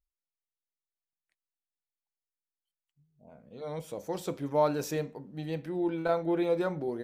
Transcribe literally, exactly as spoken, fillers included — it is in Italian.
Eh, io non so, forse ho più voglia sempre, mi viene più l'angurino di hamburger.